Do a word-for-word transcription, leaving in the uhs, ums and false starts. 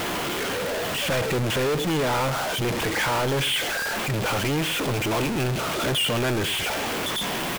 Seit demselben Jahr lebte Kalisch in Paris und London als Journalist.